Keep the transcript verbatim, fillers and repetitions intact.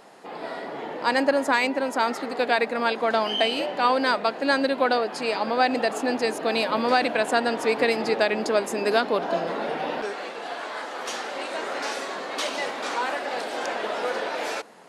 అనంతరం సాయంత్రం సాంస్కృతిక కార్యక్రమాలు కూడా ఉంటాయి. కావున భక్తులందరూ కూడా వచ్చి అమ్మవారిని దర్శనం చేసుకొని అమ్మవారి ప్రసాదం స్వీకరించి తరించవలసిందిగా కోరుతున్నాం.